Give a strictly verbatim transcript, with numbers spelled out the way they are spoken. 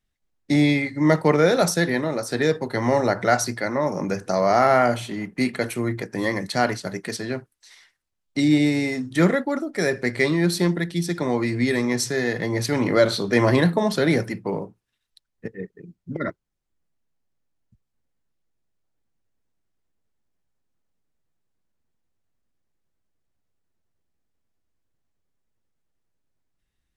Y me acordé de la serie, ¿no? La serie de Pokémon, la clásica, ¿no? Donde estaba Ash y Pikachu y que tenían el Charizard y qué sé yo. Y yo recuerdo que de pequeño yo siempre quise como vivir en ese, en ese universo. ¿Te imaginas cómo sería? Tipo, eh, bueno,